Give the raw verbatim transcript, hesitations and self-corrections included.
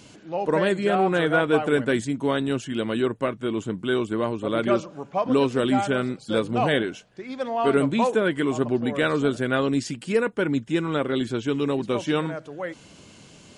Promedian una edad de treinta y cinco años y la mayor parte de los empleos de bajos salarios los realizan las mujeres. Pero en vista de que los republicanos del Senado ni siquiera permitieron la realización de una votación